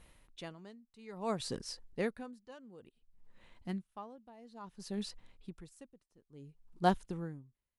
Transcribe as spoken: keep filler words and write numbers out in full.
"Gentlemen, to your horses. There comes Dunwoody." And followed by his officers, he precipitately left the room.